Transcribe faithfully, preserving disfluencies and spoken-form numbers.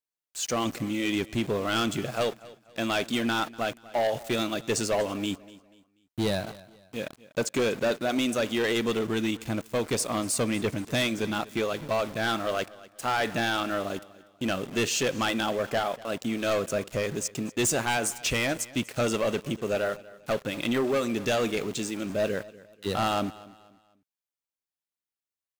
strong community of people around you to help, and like you're not like all feeling like this is all on me. Yeah. Yeah, that's good. That that means like you're able to really kind of focus on so many different things and not feel like bogged down or like tied down or like, you know, this shit might not work out. Like, you know, it's like, hey, this can this has chance because of other people that are helping, and you're willing to delegate, which is even better. Yeah. Um,